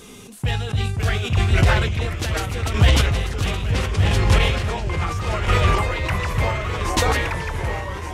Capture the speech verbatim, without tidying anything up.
Infinity great, even gotta give thanks to the man. Way go, I started